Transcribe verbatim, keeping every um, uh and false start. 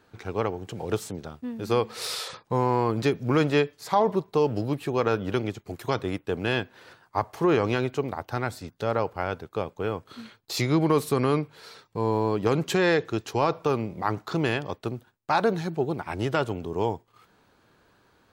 결과라고 보면 좀 어렵습니다. 음. 그래서 어 이제 물론 이제 사월부터 무급휴가라 이런 게 좀 본격화되기 때문에 앞으로 영향이 좀 나타날 수 있다라고 봐야 될 것 같고요. 음. 지금으로서는 어 연초에 그 좋았던 만큼의 어떤 빠른 회복은 아니다 정도로